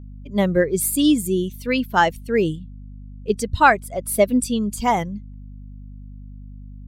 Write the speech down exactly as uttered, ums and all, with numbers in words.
Number is C Z three five three. It departs at seventeen ten.